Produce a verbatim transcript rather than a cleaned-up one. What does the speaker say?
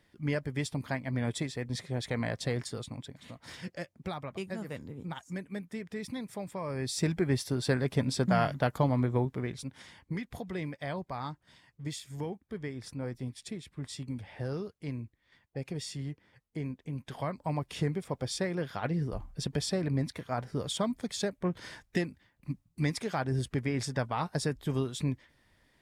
mere bevidst omkring, at minoritetsetniske skal have taletid og sådan nogle ting. Og sådan noget. Bla, bla, bla. Ikke nødvendigvis. Nej, men, men det, det er sådan en form for selvbevidsthed, selverkendelse, der, mm. der kommer med woke-bevægelsen. Mit problem er jo bare, hvis woke-bevægelsen og identitetspolitikken havde en, hvad kan vi sige, En, en drøm om at kæmpe for basale rettigheder, altså basale menneskerettigheder, som for eksempel den menneskerettighedsbevægelse, der var, altså du ved, sådan